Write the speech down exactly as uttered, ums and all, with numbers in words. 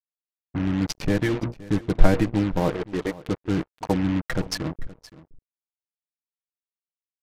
Am Ministerium für Verteidigung war er Direktor für Kommunikation.